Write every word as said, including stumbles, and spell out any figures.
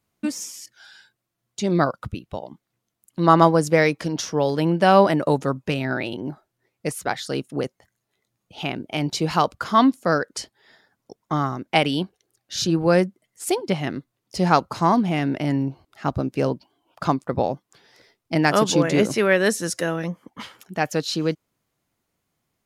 to murk people. Mama was very controlling, though, and overbearing, especially with him. And to help comfort um, Eddie, she would sing to him to help calm him and help him feel comfortable. And that's oh what boy, you do. I see where this is going. That's what she would